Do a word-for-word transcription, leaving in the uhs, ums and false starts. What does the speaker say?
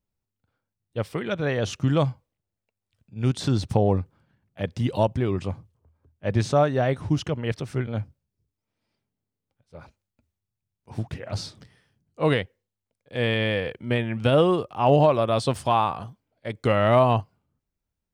jeg føler, at jeg skylder nutids-Paul af de oplevelser. Er det så, jeg ikke husker dem efterfølgende? Altså, who cares? Okay. Øh, men hvad afholder dig så fra at gøre